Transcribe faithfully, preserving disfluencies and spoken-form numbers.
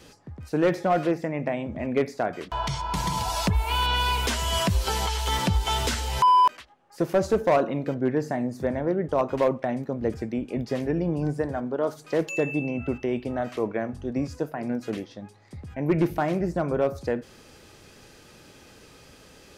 So let's not waste any time and get started. So first of all, in computer science, whenever we talk about time complexity, it generally means the number of steps that we need to take in our program to reach the final solution. And we define this number of steps